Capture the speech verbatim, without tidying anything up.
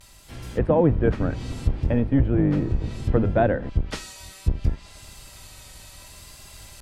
It's always different, and it's usually for the better.